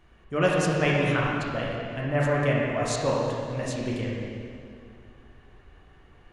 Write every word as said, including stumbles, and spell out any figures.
Your letters have made me happy today, and never again will I scold unless you begin.